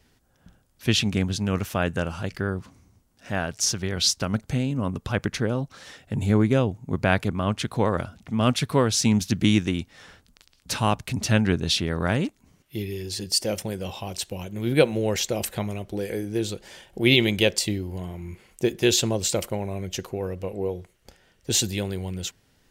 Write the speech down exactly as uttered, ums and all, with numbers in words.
Fish and Game was notified that a hiker had severe stomach pain on the Piper Trail, and here we go. We're back at Mount Chocorua. Mount Chocorua seems to be the top contender this year, right? It is. It's definitely the hot spot, and we've got more stuff coming up later. There's a, we didn't even get to. Um, th- there's some other stuff going on in Chocorua, but we'll. This is the only one this.